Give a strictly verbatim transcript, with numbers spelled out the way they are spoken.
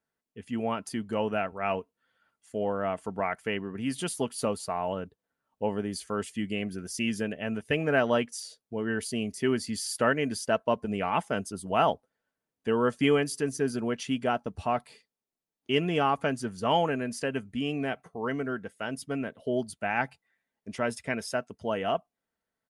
if you want to go that route for uh, for Brock Faber. But he's just looked so solid over these first few games of the season. And the thing that I liked, what we were seeing too, is he's starting to step up in the offense as well. There were a few instances in which he got the puck in the offensive zone, and instead of being that perimeter defenseman that holds back and tries to kind of set the play up,